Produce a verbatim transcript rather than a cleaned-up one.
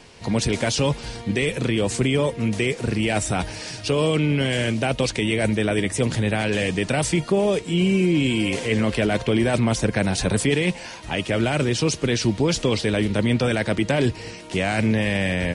como es el caso de Riofrío de Riaza. Son eh, datos que llegan de la Dirección General de Tráfico y en lo que a la actualidad más cercana se refiere, hay que hablar de esos presupuestos del Ayuntamiento de la capital que han... Eh,